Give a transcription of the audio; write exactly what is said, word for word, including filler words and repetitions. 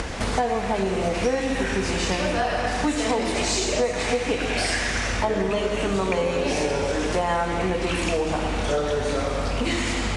They will hang in a vertical position, which helps to stretch the hips and lengthen the legs down in the deep water.